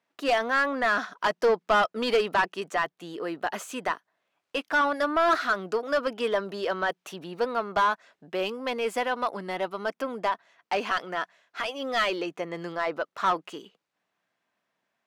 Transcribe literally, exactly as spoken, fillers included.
ꯀꯤ ꯑꯉꯥꯡꯅ ꯑꯇꯣꯞꯄ ꯃꯤꯔꯩꯕꯥꯛꯀꯤ ꯖꯥꯇꯤ ꯑꯣꯏꯕ ꯑꯁꯤꯗ ꯑꯦꯀꯥꯎꯟꯠ ꯑꯃ ꯍꯥꯡꯗꯣꯛꯅꯕꯒꯤ ꯂꯝꯕꯤ ꯑꯃ ꯊꯤꯕꯤꯕ ꯉꯝꯕ ꯕꯦꯡꯛ ꯃꯦꯅꯦꯖꯔ ꯑꯃ ꯎꯅꯔꯕ ꯃꯇꯨꯡꯗ ꯑꯩꯍꯥꯛꯅ ꯍꯥꯏꯅꯤꯡꯉꯥꯏ ꯂꯩꯇꯅ ꯅꯨꯡꯉꯥꯏꯕ ꯐꯥꯎꯈꯤ ꯫